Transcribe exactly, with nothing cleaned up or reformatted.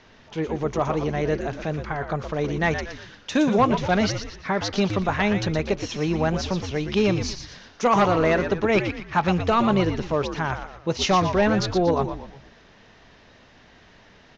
over Drogheda United at Finn Park on Friday night. two one it finished. Harps came from behind to make it three wins from three games. Drogheda led at the break, having dominated the first half, with Sean Brennan's goal on